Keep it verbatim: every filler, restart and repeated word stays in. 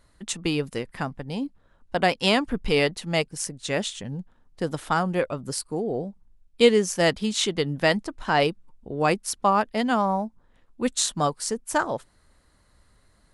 to be of their company, but I am prepared to make a suggestion to the founder of the school. It is that he should invent a pipe, white spot and all, which smokes itself.